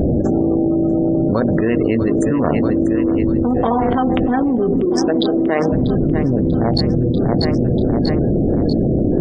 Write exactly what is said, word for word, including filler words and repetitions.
What good is it to us? What good is it to us? Oh, how can we do such a thing?